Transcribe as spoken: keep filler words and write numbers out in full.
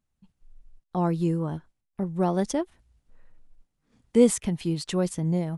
Are you a, a relative? This confused Joyce anew.